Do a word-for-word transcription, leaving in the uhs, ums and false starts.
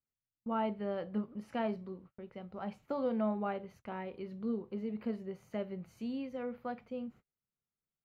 why the, the sky is blue, for example. I still don't know why the sky is blue. Is it because the seven seas are reflecting